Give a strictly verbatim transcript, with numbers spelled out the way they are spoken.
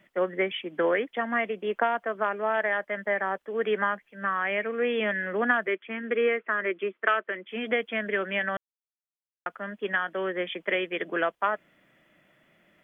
optzeci și doi, cea mai ridicată valoare a temperaturii maxime a aerului în luna decembrie s-a înregistrat în cinci decembrie o mie nouă sute la Câmpina douăzeci și trei virgulă patru.